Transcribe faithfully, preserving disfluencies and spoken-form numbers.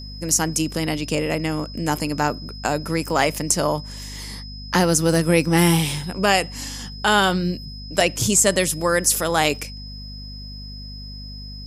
going to sound deeply uneducated. I know nothing about uh, Greek life until I was with a Greek man. But um, like he said, there's words for like